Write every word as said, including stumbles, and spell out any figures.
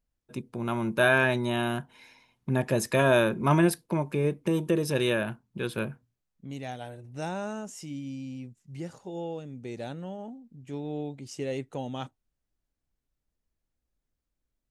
tipo una montaña, una cascada, más o menos como que te interesaría, yo sé. Mira, la verdad, si viajo en verano, yo quisiera ir como más